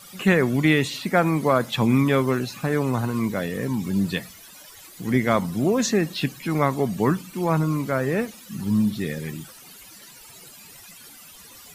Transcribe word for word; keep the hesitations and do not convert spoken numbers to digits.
어떻게 우리의 시간과 정력을 사용하는가의 문제, 우리가 무엇에 집중하고 몰두하는가의 문제를